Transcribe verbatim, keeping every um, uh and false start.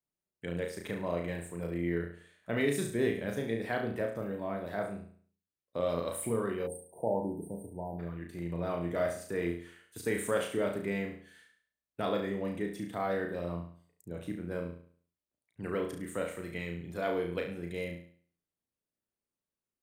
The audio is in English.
you know, next to Kinlaw again for another year. I mean, it's just big. I think that having depth on your line, like having uh, a flurry of quality defensive linemen on your team, allowing you guys to stay to stay fresh throughout the game, not letting anyone get too tired. Um, you know, keeping them you know relatively fresh for the game. And so that way, late into the game,